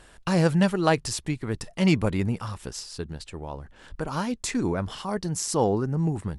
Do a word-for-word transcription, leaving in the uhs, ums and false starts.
"I have never liked to speak of it to anybody in the office," said Mister Waller, "but I, too, am heart and soul in the movement.